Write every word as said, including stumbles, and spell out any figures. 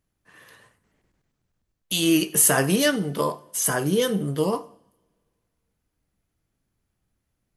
Y sabiendo, sabiendo